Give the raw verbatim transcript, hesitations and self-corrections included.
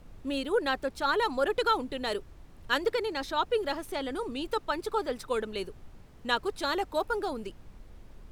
మీరు నాతో చాలా మొరటుగా ఉంటున్నారు, అందుకని నా షాపింగ్ రహస్యాలను మీతో పంచుకోదలచుకోవడం లేదు. నాకు చాలా కోపంగా ఉంది.